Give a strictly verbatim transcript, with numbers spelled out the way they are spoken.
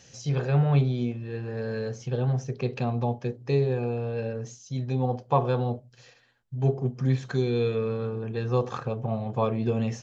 Si vraiment il, euh, si vraiment c'est quelqu'un d'entêté, euh, s'il demande pas vraiment beaucoup plus que euh, les autres, bon, on va lui donner